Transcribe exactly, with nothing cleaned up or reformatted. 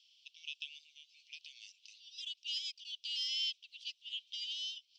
Ahora estamos juntos completamente. Pero padre, ¿cómo está esto? ¿Qué se partió?